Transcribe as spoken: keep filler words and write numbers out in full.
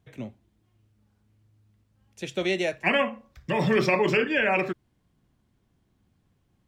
řeknu. Chceš to vědět? Ano, no samozřejmě, já